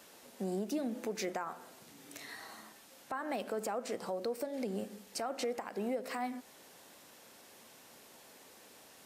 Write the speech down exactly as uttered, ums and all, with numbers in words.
你一定不知道。把每个脚趾头都分离，脚趾打得越开，